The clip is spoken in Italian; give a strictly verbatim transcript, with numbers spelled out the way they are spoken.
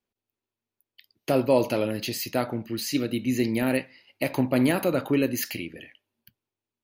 Talvolta la necessità compulsiva di disegnare è accompagnata da quella di scrivere.